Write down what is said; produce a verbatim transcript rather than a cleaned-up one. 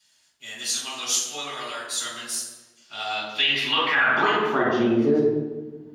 And this is one of those spoiler alert sermons. Uh, things look kind of bleak for Jesus.